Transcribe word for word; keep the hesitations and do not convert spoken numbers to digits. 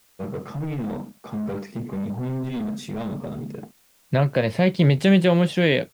なんか神の感覚って結構日本人は違うのかなみたいな。なんかね、最近めちゃめちゃ面白い